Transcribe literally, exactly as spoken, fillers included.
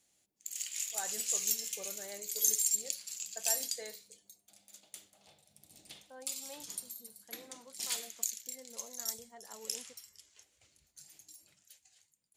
وقاعدين فاضيين من كورونا يعني شغل كتير، فتعالي نسافر. طيب ماشي، خلينا نبص على التفاصيل اللي قلنا عليها الاول. انت